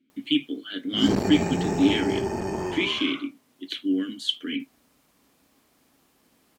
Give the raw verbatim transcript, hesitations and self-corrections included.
and people had long frequented the area, appreciating its warm spring.